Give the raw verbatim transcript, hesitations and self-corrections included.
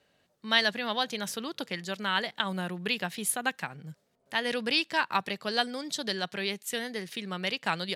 Ma è la prima volta in assoluto che il giornale ha una rubrica fissa da Cannes. Tale rubrica apre con l'annuncio della proiezione del film americano di